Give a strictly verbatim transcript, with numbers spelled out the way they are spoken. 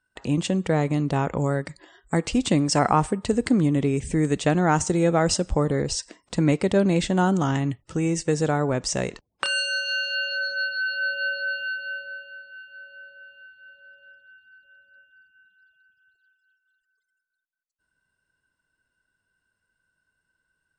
ancient dragon dot org. Our teachings are offered to the community through the generosity of our supporters. To make a donation online, please visit our website.